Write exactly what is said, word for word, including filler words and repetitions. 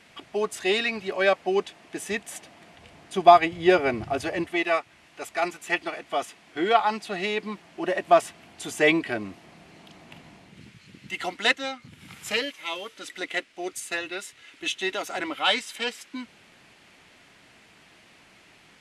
Bootsreling, die euer Boot besitzt, zu variieren. Also entweder das ganze Zelt noch etwas höher anzuheben oder etwas zu senken. Die komplette Zelthaut des Blackhead Bootszeltes besteht aus einem reißfesten